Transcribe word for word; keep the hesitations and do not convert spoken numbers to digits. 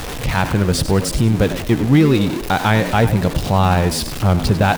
captain of a sports team, but it really, I, I think, applies um, to that